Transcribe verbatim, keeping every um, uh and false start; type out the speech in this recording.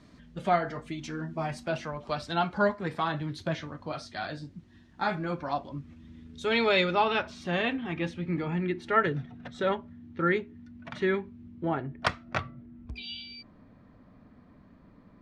the fire drill feature by special request, and I'm perfectly fine doing special requests, guys. I have no problem. So anyway, with all that said, I guess we can go ahead and get started. So, three, two, one.